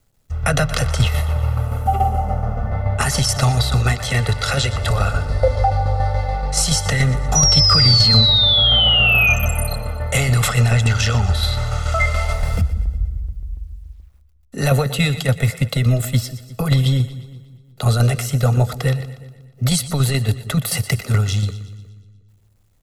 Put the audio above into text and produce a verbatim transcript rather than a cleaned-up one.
Adaptatif. Assistance au maintien de trajectoire. Système anti-collision. Aide au freinage d'urgence. La voiture qui a percuté mon fils Olivier dans un accident mortel disposait de toutes ces technologies.